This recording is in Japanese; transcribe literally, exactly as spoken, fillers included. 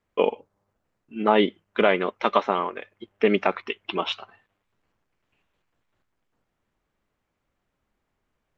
とないぐらいの高さなので、行ってみたくて行きましたね。